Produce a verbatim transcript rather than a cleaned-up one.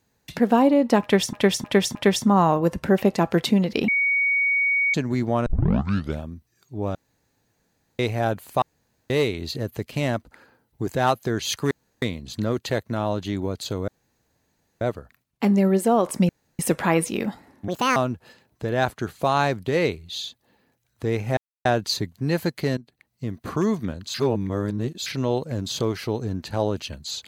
provided Doctor Doctor Small with the perfect opportunity. And we wanted to review them. What they had five days at the camp without their screens, no technology whatsoever. And their results may surprise you. We found that after five days, they had significant improvements in emotional and social intelligence.